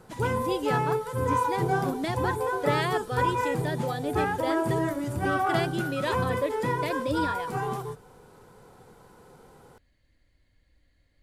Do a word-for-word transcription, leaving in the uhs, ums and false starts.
Easy गया हा जिसले मैं उन्ने पर त्रै बारी चेता दुआने दे परैंत बेकरै गी मेरा आर्डर चेतै नेईं आया।